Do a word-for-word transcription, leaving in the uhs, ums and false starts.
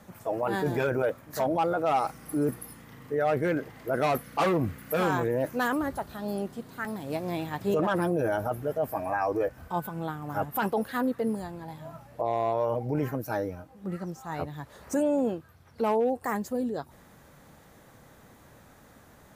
สองวันขึ้นเยอะด้วยสองวันแล้วก็อืดย่อยขึ้นแล้วก็ตึมตึมอย่างนี้น้ำมาจากทางทิศทางไหนยังไงคะที่ส่วนมากทางเหนือครับแล้วก็ฝั่งลาวด้วยอ๋อฝั่งลาวมาฝั่งตรงข้ามนี่เป็นเมืองอะไรคะอ๋อบุรีคำไซครับบุรีคำไซนะคะซึ่งแล้วการช่วยเหลือ